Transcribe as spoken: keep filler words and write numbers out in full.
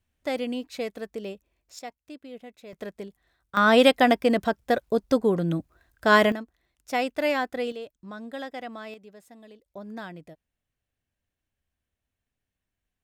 പുഷ്കരണി ക്ഷേത്രത്തിലെ ശക്തിപീഠക്ഷേത്രത്തിൽ ആയിരക്കണക്കിന് ഭക്തർ ഒത്തുകൂടുന്നു, കാരണം ചൈത്രയാത്രയിലെ മംഗളകരമായ ദിവസങ്ങളിൽ ഒന്നാണിത്.